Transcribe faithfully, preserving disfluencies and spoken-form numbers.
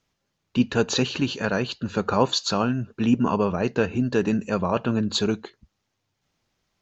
Die tatsächlich erreichten Verkaufszahlen blieben aber weiter hinter den Erwartungen zurück.